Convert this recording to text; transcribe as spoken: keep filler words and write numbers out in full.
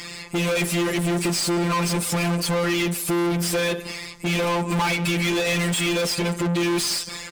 You know, if you're, if you're consuming all these inflammatory foods that, you know, might give you the energy that's going to produce